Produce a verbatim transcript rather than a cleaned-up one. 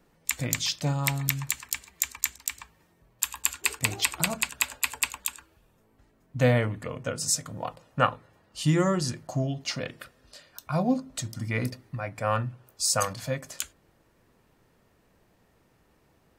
page down, page up. There we go, there's the second one. Now, here's a cool trick. I will duplicate my gun sound effect.